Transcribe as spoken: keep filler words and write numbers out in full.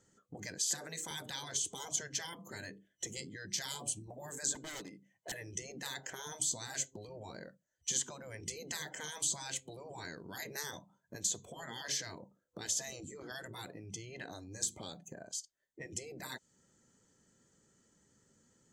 will get a seventy-five dollars sponsored job credit to get your jobs more visibility at Indeed.com slash Blue Wire. Just go to Indeed.com slash Blue Wire right now and support our show by saying you heard about Indeed on this podcast. Indeed.com